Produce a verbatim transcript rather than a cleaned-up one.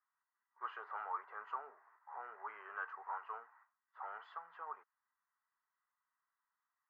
故事从某一天中午，空无一人的厨房中，从香蕉里